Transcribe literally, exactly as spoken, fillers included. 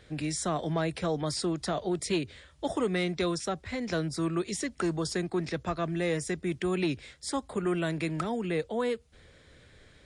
Ngisa uMichael Masuta uthi urhulumente usaphendla nzulu isigqibo senkundla ephakamileyo yasePitoli sokhulula ngenqawule owe